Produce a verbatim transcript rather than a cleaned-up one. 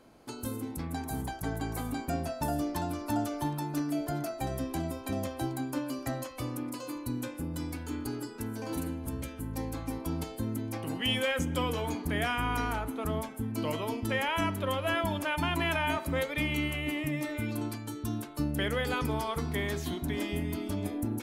Tu vida es todo un teatro, todo un teatro de una manera febril, pero el amor que es sutil